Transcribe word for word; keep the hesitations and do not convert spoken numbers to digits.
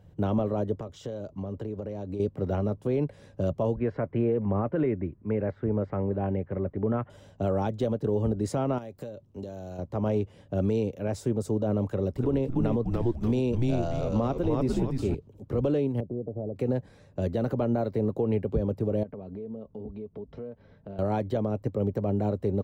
නාමල් රාජපක්ෂ මන්ත්‍රීවරයාගේ ප්‍රධානත්වයෙන් පහුගිය සතියේ මාතලේදී මේ රැස්වීම සංවිධානය කරලා තිබුණා. රාජ්‍ය ඇමති රෝහණ දිසානායක තමයි මේ රැස්වීම සූදානම් කරලා තිබුණේ. නමුත් මේ මාතලේ දිස්ත්‍රික්කයේ ප්‍රබලයින් හැටියට සැලකෙන ජනක බණ්ඩාර තෙන්නකෝන් හිටපු ඇමතිවරයාට වගේම ඔහුගේ පුත්‍ර රාජ්‍ය අමාත්‍ය ප්‍රමිත බණ්ඩාර තෙන්නකෝන්